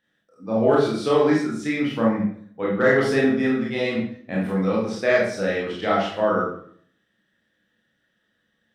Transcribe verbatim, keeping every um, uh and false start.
the horses, so at least it seems from what Greg was saying at the end of the game and from the, what the stats say, it was Josh Carter.